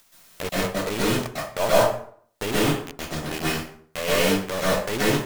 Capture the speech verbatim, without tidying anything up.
A, B, dot, C, A, dot, B,